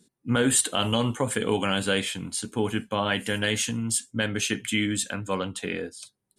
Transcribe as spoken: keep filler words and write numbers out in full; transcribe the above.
Most are non-profit organizations supported by donations, membership dues, and volunteers.